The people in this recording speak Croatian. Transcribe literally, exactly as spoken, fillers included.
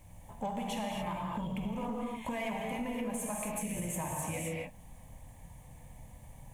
običajima, kulturom koja je u temeljima svake civilizacije.